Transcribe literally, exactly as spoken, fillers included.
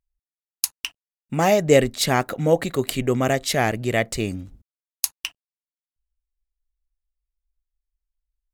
Mae dher chak mokiko kido marachar gi rateng'.